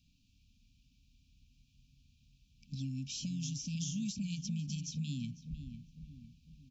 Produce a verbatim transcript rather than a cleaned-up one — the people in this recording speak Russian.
Я все же сажусь на этими детьми.